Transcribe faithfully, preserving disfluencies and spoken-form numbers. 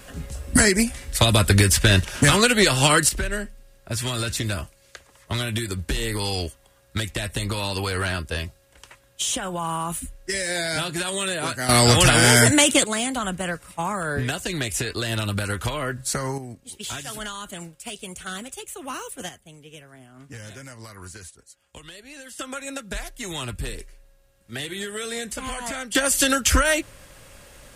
Maybe. It's all about the good spin. Yeah. I'm going to be a hard spinner. I just want to let you know. I'm going to do the big old, make that thing go all the way around thing. Show off. Yeah. No, because I want to. I, I want to. What does it make it land on a better card? Nothing makes it land on a better card. So you should be showing I, off and taking time. It takes a while for that thing to get around. Yeah, it doesn't have a lot of resistance. Or maybe there's somebody in the back you want to pick. Maybe you're really into part-time Justin or Trey.